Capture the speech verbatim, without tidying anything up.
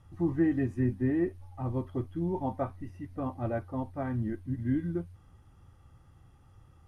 Vous pouvez les aider à votre tour en participant à la campagne Ulule.